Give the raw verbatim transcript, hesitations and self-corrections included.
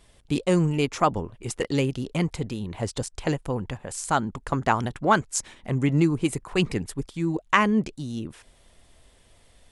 The only trouble is that Lady Enterdean has just telephoned to her son to come down at once and renew his acquaintance with you and Eve.